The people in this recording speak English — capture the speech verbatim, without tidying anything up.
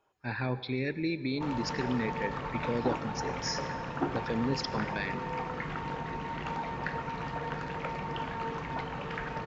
I have clearly been discriminated because of my sex, the feminist complained.